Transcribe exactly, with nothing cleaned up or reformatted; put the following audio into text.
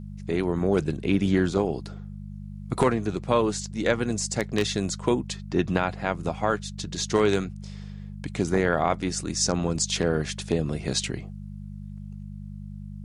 They were more than eighty years old. According to the Post, the evidence technicians, quote, did not have the heart to destroy them because they are obviously someone's cherished family history.